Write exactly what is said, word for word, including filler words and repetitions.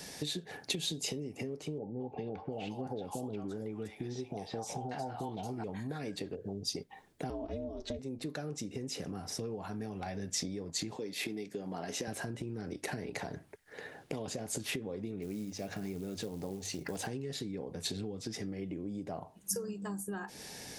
其实就是前几天听我们那个朋友说完之后，我专门留了一个心，就想说看看澳洲哪里有卖这个东西。但我因为我最近就刚几天前嘛，所以我还没有来得及有机会去那个马来西亚餐厅那里看一看。但我下次去我一定留意一下，看看有没有这种东西。我猜应该是有的，只是我之前没留意到。注意到是吧？